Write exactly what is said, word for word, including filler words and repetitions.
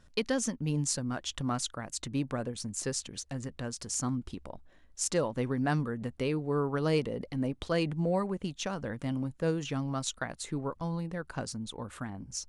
It doesn't mean so much to muskrats to be brothers and sisters as it does to some people. Still, they remembered that they were related, and they played more with each other than with those young muskrats who were only their cousins or friends.